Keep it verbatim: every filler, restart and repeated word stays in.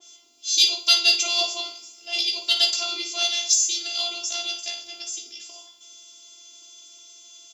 He opened the drawer for like he opened the cover before, and I've seen like all those other things I've never seen before.